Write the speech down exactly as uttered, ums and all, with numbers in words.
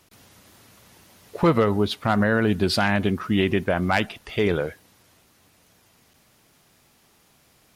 Quiver was primarily designed and created by Mike Taylor.